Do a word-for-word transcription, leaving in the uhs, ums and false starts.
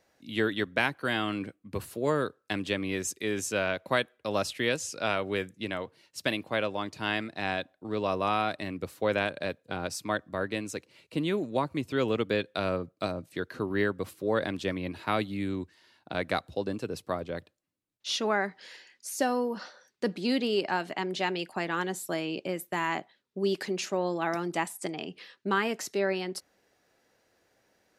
Your your background before MGEMI is is uh, quite illustrious, uh, with you know spending quite a long time at Rue La La, and before that at uh, Smart Bargains. Like, can you walk me through a little bit of, of your career before MGEMI and how you uh, got pulled into this project? Sure. So the beauty of MGEMI, quite honestly, is that we control our own destiny. My experience